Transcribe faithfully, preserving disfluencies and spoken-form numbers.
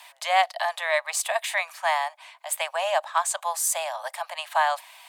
debt under a restructuring plan as they weigh a possible sale. The company filed